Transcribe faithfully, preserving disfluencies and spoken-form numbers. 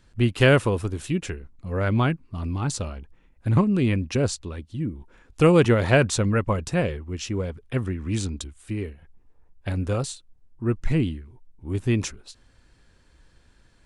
Be careful for the future, or I might, on my side, and only in jest like you, throw at your head some repartee which you have every reason to fear, and thus repay you with interest.